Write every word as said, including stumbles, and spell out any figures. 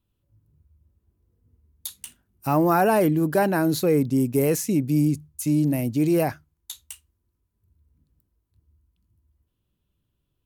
Àwọn ará ìlú Ghana ń sọ èdè Gẹ̀ẹ́sì bíi ti Nàìjíríà.